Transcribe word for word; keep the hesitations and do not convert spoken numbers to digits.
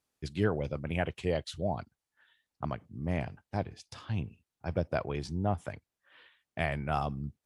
his gear with him, and he had a K X one. I'm like, man, that is tiny. I bet that weighs nothing. And um,